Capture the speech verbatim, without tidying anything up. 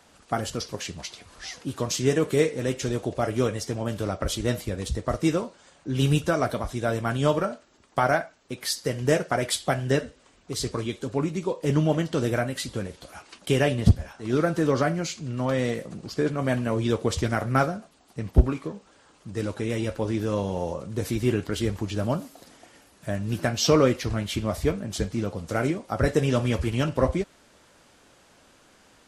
para estos próximos tiempos. Y considero que el hecho de ocupar yo en este momento la presidencia de este partido limita la capacidad de maniobra para extender, para expander ese proyecto político en un momento de gran éxito electoral, que era inesperado. Yo durante dos años no he, ustedes no me han oído cuestionar nada en público de lo que haya podido decidir el presidente Puigdemont, eh, ni tan solo he hecho una insinuación en sentido contrario. Habré tenido mi opinión propia.